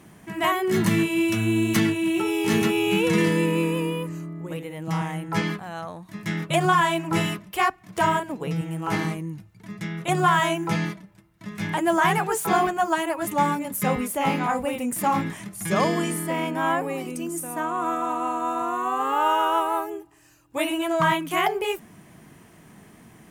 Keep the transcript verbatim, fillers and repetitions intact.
Then we waited in line. Oh. In line, we kept on waiting in line. In line. And the line it was slow and the line it was long, and so we sang our waiting song. So we sang our waiting song. Waiting in line can be